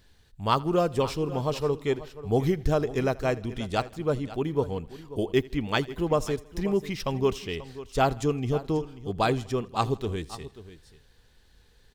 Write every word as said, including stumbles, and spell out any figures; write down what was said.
মাগুরা যশোর মহাসড়কের মঘিরঢাল এলাকায় দুটি যাত্রীবাহী পরিবহন ও একটি মাইক্রোবাসের ত্রিমুখী সংঘর্ষে চারজন নিহত ও বাইশ জন আহত হয়েছে।